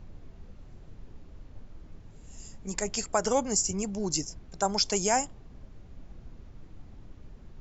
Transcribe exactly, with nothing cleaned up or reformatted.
никаких подробностей не будет потому что я